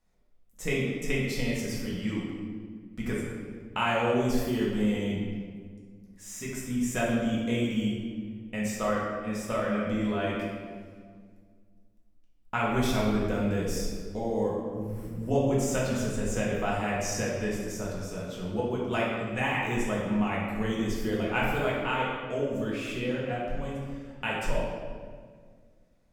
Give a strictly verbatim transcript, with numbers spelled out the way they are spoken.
take take chances for you, because I always fear being sixty, seventy, eighty and start and starting to be like, I wish I would have done this, or what would such and such have said if I had said this to such and such, or what would, like, that is like my greatest fear. Like, I feel like I overshare at points. I talk